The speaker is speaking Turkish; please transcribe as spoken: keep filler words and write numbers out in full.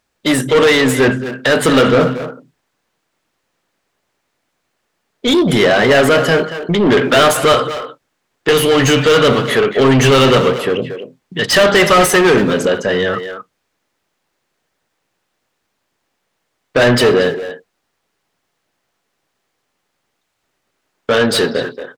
İz, orayı izledim. Hatırladım. İyiydi ya. Ya zaten bilmiyorum. Ben aslında biraz oyunculuklara da bakıyorum. Oyunculara da bakıyorum. Ya Çağatay'ı falan seviyorum ben zaten ya. Bence de. Bence de.